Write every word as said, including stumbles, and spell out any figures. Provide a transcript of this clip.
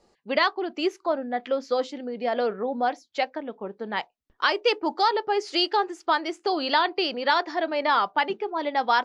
విడాకులు తీసుకోనున్నట్లు సోషల్ మీడియాలో రూమర్స్ చక్కర్లు కొడుతున్నాయి. అయితే పుకార్లపై శ్రీకాంత్ స్పందిస్తూ ఇలాంటి నిరాధారమైన పనికిమాలిన వార్త